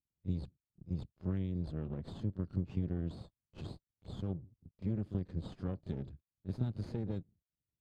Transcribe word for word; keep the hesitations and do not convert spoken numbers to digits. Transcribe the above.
these these brains are like supercomputers, just so beautifully constructed. It's not to say that